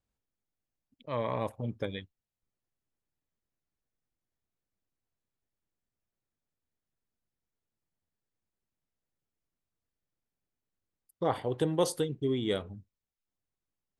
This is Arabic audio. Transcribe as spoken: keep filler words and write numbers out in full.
اه اه فهمت عليك. صح، وتنبسطي انت وياهم.